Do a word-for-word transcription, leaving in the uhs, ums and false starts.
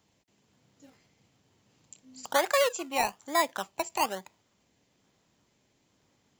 сколько я тебе лайков поставил